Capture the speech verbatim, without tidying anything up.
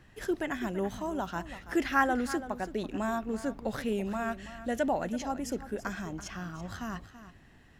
คือเป็นอาหารโลคอลเหรอคะคือทานแล้วรู้สึกปกติมากรู้สึกโอเคมากแล้วจะบอกว่าที่ชอบที่สุดคืออาหารเช้าค่ะ